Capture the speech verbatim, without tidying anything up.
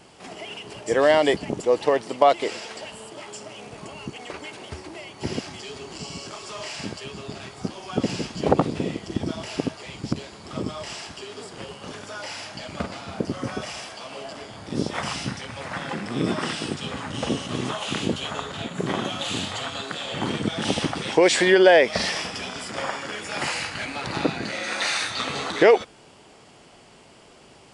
Get around it. Go towards the bucket. Push with your legs. Go.